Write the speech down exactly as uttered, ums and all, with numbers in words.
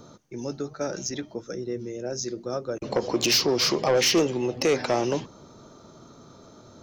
imodoka ziri kuva i Remera ziri guhagarikwa ku Gishushu abashinzwe umutekano